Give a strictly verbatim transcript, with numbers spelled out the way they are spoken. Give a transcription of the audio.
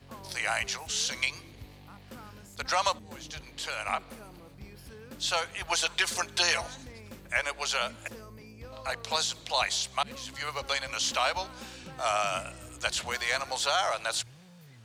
the Angels singing. The drummer boys didn't turn up, so it was a different deal, and it was a a pleasant place. Mates, have you ever been in a stable? Uh, that's where the animals are, and that's